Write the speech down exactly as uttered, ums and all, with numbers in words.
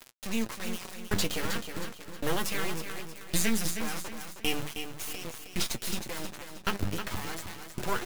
the Ukraine, in particular, military using the staff in to keep them up because important